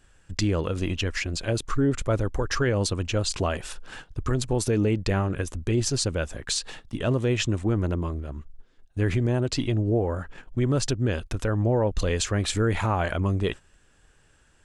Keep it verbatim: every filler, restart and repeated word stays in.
deal of the Egyptians, as proved by their portrayals of a just life, the principles they laid down as the basis of ethics, the elevation of women among them, their humanity in war, we must admit that their moral place ranks very high among the